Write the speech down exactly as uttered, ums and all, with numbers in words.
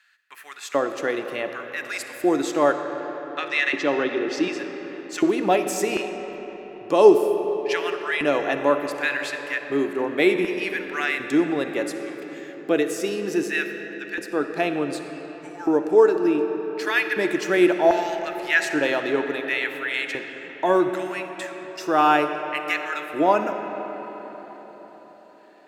before the start of training camp, or at least before the start of the N H L regular season. So we might see both John Marino and Marcus Pettersson get moved, or maybe even Brian Dumoulin gets moved. But it seems as if the Pittsburgh Penguins, who were reportedly trying to make a trade all of yesterday on the opening day of free agent, are going to try and get rid of one